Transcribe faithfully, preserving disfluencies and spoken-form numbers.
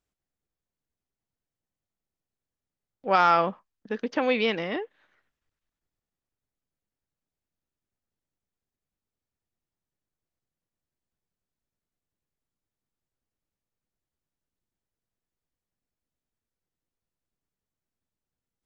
Wow, se escucha muy bien, ¿eh?